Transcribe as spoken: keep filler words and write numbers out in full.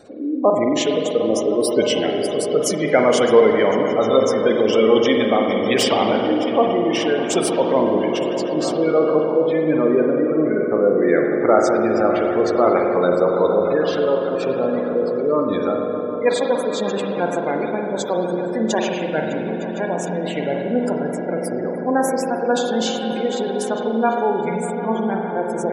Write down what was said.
bawimy się do czternastego stycznia. Jest to specyfika naszego regionu, a z racji tego, że rodziny mamy mieszane, więc bawimy się przez okrągły miesiąc. I swój rok obchodzimy, no jeden i drugi tolerujemy. Praca nie zawsze pozwala, koledzy obchodzą pierwszy rok, się dla nich rozwoją, tak? pierwszego stycznia żeśmy pracowali, ponieważ koledzy w tym czasie się bawili, a teraz my się bawimy, koledzy pracują. U nas jest na tyle szczęśliwie, że jest na pół na pół, więc można pracę